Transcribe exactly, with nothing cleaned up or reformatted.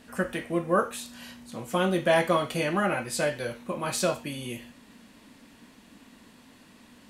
Cryptic Woodworks. So I'm finally back on camera, and I decided to put myself be